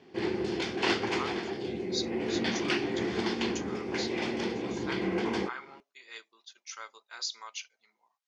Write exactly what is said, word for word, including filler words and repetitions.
I won't be able to travel as much anymore.